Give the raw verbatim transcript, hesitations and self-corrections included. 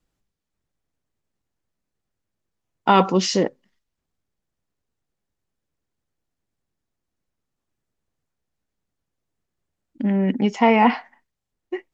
啊，不是。嗯，你猜呀？